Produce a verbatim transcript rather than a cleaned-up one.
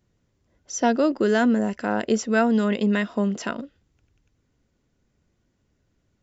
Sago Gula Melaka is well known in my hometown